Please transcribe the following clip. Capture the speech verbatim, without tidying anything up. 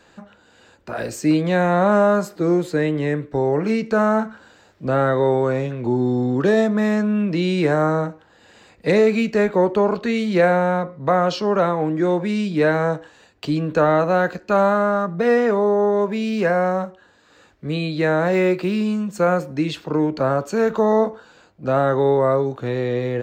Ta ezina ahaztu zeinen polita, dagoen gure mendia. Egiteko tortilla, basora onjo bila, kintadak ta behobia. Mila ekintzaz disfrutatzeko, dago aukera.